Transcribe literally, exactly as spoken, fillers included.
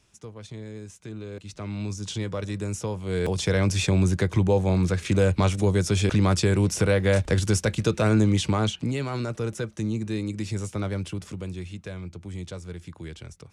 To właśnie styl jakiś tam muzycznie bardziej dance'owy, ocierający się o muzykę klubową. Za chwilę masz w głowie coś w klimacie roots, reggae, także to jest taki totalny miszmasz. Nie mam na to recepty nigdy, nigdy się nie zastanawiam, czy utwór będzie hitem, to później czas weryfikuje często.